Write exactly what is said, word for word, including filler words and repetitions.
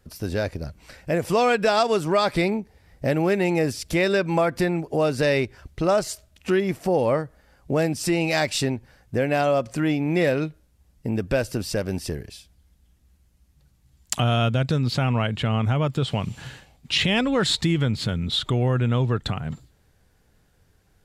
Puts the jacket on. And Florida was rocking and winning as Caleb Martin was a plus three four when seeing action. They're now up three nil in the best of seven series. Uh, that doesn't sound right, John. How about this one? Chandler Stevenson scored in overtime.